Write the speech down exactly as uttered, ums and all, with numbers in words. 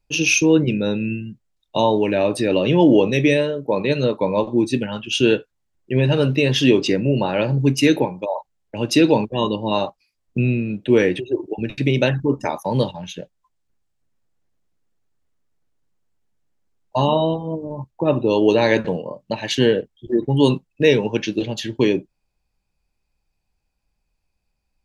就是说你们哦，我了解了，因为我那边广电的广告部基本上就是因为他们电视有节目嘛，然后他们会接广告，然后接广告的话，嗯，对，就是我们这边一般是做甲方的，好像是。哦，怪不得我大概懂了，那还是就是工作内容和职责上其实会有